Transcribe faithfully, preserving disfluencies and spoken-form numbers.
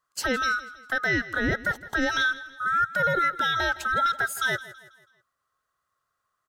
चले तदा प्रयतः काले तलरूपेण चूर्णितस्य